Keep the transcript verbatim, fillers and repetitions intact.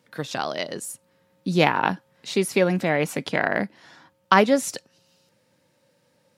Chrishell is. Yeah. She's feeling very secure. I just,